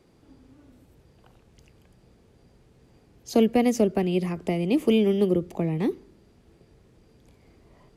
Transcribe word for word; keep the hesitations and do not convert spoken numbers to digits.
ಸ್ವಲ್ಪನೇ ಸ್ವಲ್ಪ ನೀರು ಹಾಕ್ತಾ ಇದ್ದೀನಿ. ಫುಲ್ ನುಣ್ಣಗೆ ರುಬ್ಕೊಳ್ಳೋಣ.